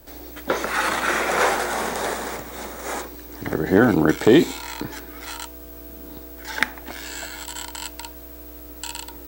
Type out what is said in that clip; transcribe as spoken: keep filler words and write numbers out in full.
Over here and repeat.